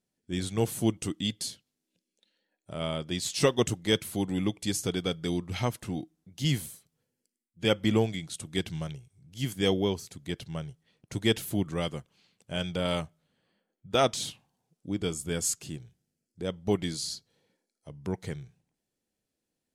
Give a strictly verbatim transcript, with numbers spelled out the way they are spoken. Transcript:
There is no food to eat. Uh, they struggle to get food. We looked yesterday that they would have to give their belongings to get money, give their wealth to get money, to get food rather. And uh, that withers their skin. Their bodies are broken.